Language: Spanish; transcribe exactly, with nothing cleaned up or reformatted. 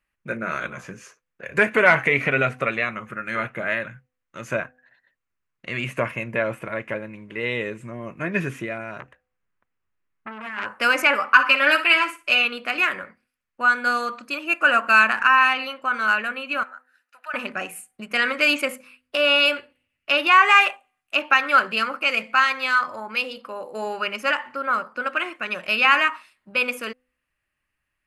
De nada, gracias. Te esperabas que dijera el australiano, pero no iba a caer. O sea, he visto a gente de Australia que habla en inglés, no, no hay necesidad. Ya, te voy a decir algo, a que no lo creas en italiano. Cuando tú tienes que colocar a alguien cuando habla un idioma, tú pones el país. Literalmente dices, eh, ella habla español, digamos que de España o México o Venezuela. Tú no, tú no pones español. Ella habla venezolano.